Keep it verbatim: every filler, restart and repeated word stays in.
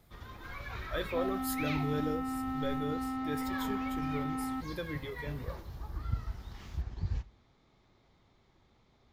I followed slum dwellers, beggars, destitute children with a video camera.